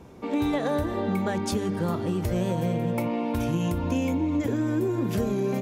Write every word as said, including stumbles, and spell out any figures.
Lỡ mà trời gọi về thì tiên nữ về.